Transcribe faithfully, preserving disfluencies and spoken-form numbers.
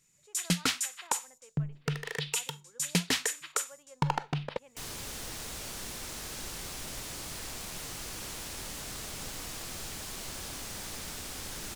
வெற்றிகரமான சட்ட ஆவணத்தை படித்து அதை முழுமையாக புரிந்து கொள்வது என்பது என்ன?